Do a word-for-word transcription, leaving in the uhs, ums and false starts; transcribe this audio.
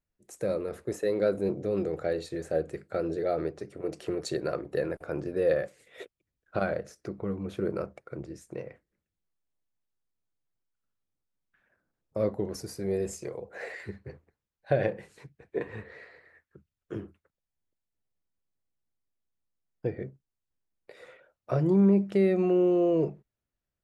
つったらあの伏線がぜどんどん回収されていく感じがめっちゃ気持ち、気持ちいいなみたいな感じで、はい、ちょっとこれ面白いなって感じですね。あ、これおすすめですよ。はい。はいはい。アニメ系も